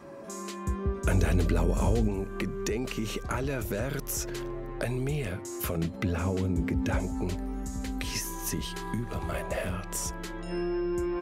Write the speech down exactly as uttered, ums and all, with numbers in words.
An deine blauen Augen gedenk ich allerwärts, ein Meer von blauen Gedanken gießt sich über mein Herz.